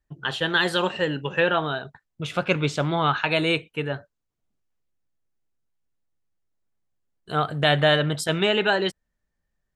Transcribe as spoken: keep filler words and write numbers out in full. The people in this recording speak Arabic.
عشان عايز اروح البحيره، ما- مش فاكر بيسموها حاجه ليه كده. اه، ده ده متسميه ليه بقى الاسم؟